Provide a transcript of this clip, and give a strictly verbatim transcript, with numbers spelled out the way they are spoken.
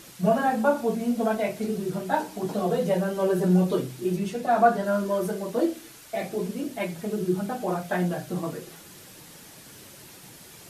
মনে রাখবা প্রতিদিন তোমাকে এক থেকে দুই ঘন্টা পড়তে হবে জেনারেল নলেজের মতোই। এই বিষয়টা আবার জেনারেল নলেজের মতোই এক প্রতিদিন এক থেকে দুই ঘন্টা পড়ার টাইম রাখতে হবে।